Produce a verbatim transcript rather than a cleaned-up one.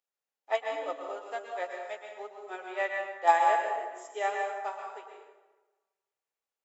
I knew a person who has met both Maria Dyer and Siaga Parkway.